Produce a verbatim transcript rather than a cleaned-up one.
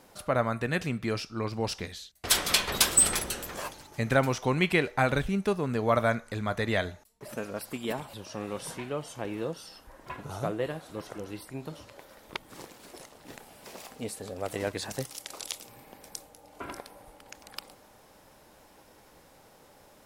para mantener limpios los bosques. Entramos con Miquel al recinto donde guardan el material. Esta es la astilla, esos son los silos, hay dos, dos ah. calderas, dos silos distintos. Y este es el material que se hace.